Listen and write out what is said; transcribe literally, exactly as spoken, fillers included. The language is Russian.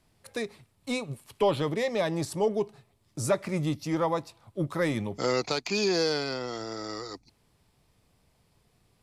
и в то же время они смогут закредитировать Украину. Такие